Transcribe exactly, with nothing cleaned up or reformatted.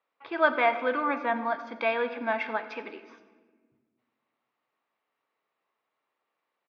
Dracula bears little resemblance to daily commercial activities.